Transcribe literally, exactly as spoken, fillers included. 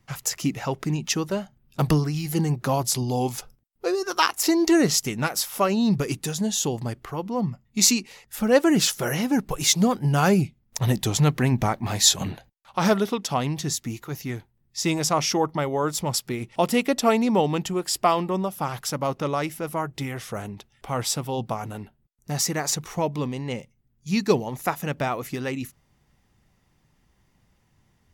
have to keep helping each other and believing in God's love. That's interesting, that's fine, but it doesn't solve my problem. You see, forever is forever, but it's not now. And it doesn't bring back my son. I have little time to speak with you. Seeing as how short my words must be, I'll take a tiny moment to expound on the facts about the life of our dear friend, Percival Bannon. Now see, that's a problem, isn't it? You go on faffing about with your lady